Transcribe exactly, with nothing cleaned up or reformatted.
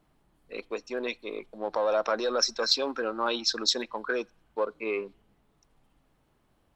eh, cuestiones que como para paliar la situación, pero no hay soluciones concretas, porque